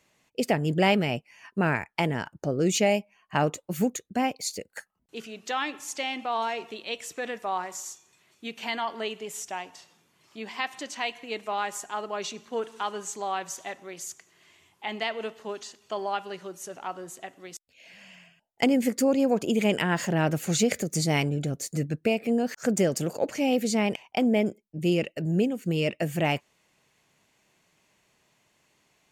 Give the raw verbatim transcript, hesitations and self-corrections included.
is daar niet blij mee. Maar Anna Palucci houdt voet bij stuk. If you don't stand by the expert advice, you cannot lead this state. You have to take the advice, otherwise you put others' lives at risk. And that would have put the livelihoods of others at risk. En in Victoria wordt iedereen aangeraden voorzichtig te zijn nu dat de beperkingen gedeeltelijk opgeheven zijn en men weer min of meer vrij